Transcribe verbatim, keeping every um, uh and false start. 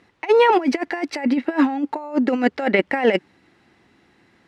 Enye modzaka tsaɖiƒe xɔŋkɔwo dometɔ ɖeka le.